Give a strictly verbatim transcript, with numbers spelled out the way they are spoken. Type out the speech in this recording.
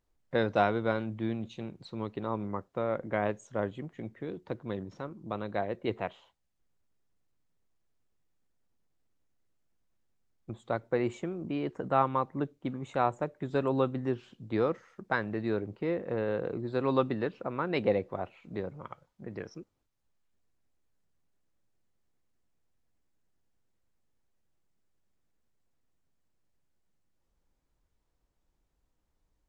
Evet abi, ben düğün için smokin almamakta gayet ısrarcıyım. Çünkü takım elbisem bana gayet yeter. Müstakbel eşim bir t- damatlık gibi bir şey alsak güzel olabilir diyor. Ben de diyorum ki e, güzel olabilir ama ne gerek var diyorum abi. Ne diyorsun?